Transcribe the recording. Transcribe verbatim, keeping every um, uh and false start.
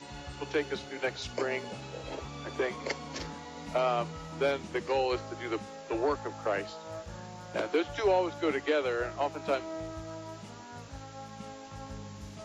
will take us through next spring, I think. Um, then the goal is to do the, the work of Christ. Uh, those two always go together, and oftentimes